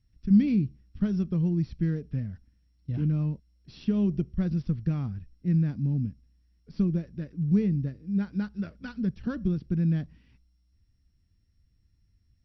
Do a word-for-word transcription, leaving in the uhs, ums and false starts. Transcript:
to me, presence of the Holy Spirit there, yeah. you know, showed the presence of God in that moment. So that, that wind, that not, not, not in the turbulence, but in that